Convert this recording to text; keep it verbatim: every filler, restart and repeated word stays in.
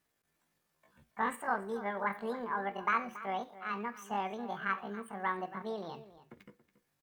Kosovo was leaning over the balustrade and observing the happenings around the pavilion.